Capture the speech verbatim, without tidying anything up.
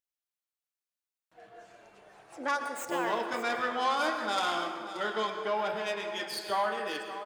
It's about to start. Well, welcome everyone. Um, we're going to go ahead and get started. If